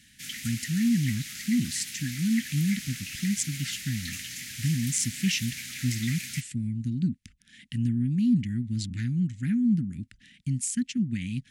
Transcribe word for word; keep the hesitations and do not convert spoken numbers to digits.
by tying a knot close to one end of a piece of the strand. Then sufficient was left to form the loop, and the remainder was wound round the rope in such a way